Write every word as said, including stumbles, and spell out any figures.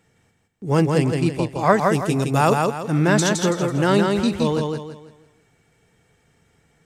One thing people are thinking about, a massacre of nine people